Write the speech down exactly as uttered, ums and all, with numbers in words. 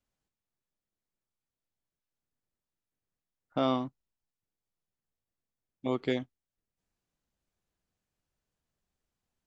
हाँ। ओके।